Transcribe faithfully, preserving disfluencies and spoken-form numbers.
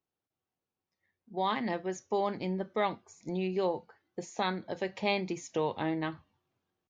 Weiner was born in the Bronx, New York, the son of a candy store owner.